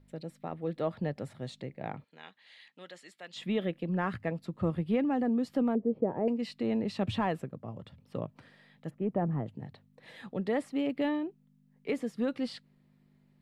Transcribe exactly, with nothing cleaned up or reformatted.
Das war wohl doch nicht das Richtige. Ja. Nur das ist dann schwierig im Nachgang zu korrigieren, weil dann müsste man sich ja eingestehen, ich habe Scheiße gebaut. So, das geht dann halt nicht. Und deswegen ist es wirklich